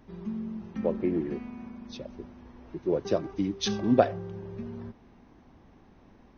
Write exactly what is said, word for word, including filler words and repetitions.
我给你小费，你给我降低成本。